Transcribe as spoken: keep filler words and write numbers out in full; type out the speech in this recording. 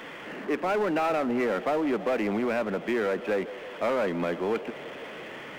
If I were not on the air, if I were your buddy and we were having a beer, I'd say, all right, Michael, what the...